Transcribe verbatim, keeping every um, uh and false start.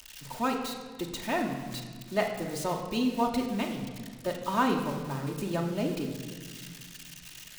Quite determined, let the result be what it may, that I won't marry the young lady.